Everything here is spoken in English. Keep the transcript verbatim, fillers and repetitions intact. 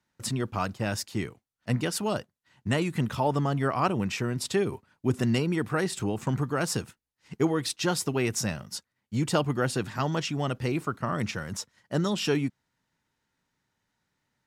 It's in your podcast queue. And guess what? Now you can call them on your auto insurance too with the Name Your Price tool from Progressive. It works just the way it sounds. You tell Progressive how much you want to pay for car insurance, and they'll show you.